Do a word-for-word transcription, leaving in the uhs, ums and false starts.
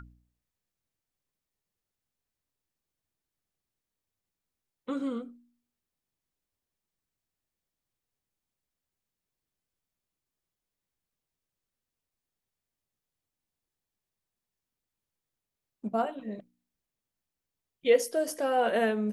Ujú. Vale. ¿Y esto está em,